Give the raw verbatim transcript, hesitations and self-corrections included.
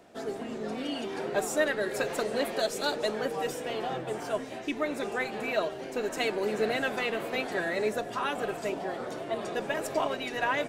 We need a senator to, to lift us up and lift this state up, and so he brings a great deal to the table. He's an innovative thinker, and he's a positive thinker. And the best quality that I've